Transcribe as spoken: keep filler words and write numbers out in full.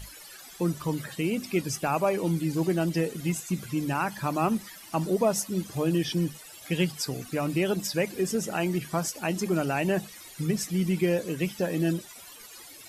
Und konkret geht es dabei um die sogenannte Disziplinarkammer am obersten polnischen Gerichtshof. Ja, und deren Zweck ist es eigentlich fast einzig und alleine, missliebige RichterInnen